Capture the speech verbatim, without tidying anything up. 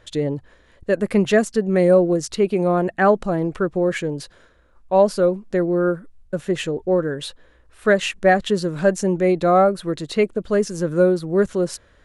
in that the congested mail was taking on Alpine proportions. Also, there were official orders. Fresh batches of Hudson Bay dogs were to take the places of those worthless